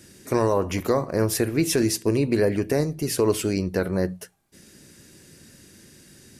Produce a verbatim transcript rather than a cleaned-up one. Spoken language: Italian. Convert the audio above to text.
Tecnologico è un servizio disponibile agli utenti solo su Internet.